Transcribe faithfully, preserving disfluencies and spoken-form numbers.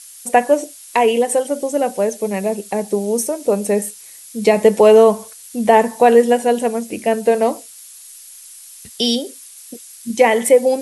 Los tacos, ahí la salsa tú se la puedes poner a, a tu gusto, entonces ya te puedo dar cuál es la salsa más picante o no. Y ya el segundo